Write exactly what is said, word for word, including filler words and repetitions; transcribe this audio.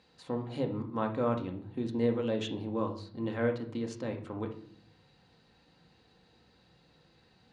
From him, my guardian, whose near relation he was, inherited the estate from which